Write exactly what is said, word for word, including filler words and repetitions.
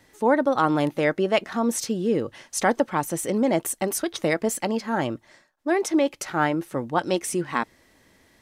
Affordable online therapy that comes to you. Start the process in minutes and switch therapists anytime. Learn to make time for what makes you happy.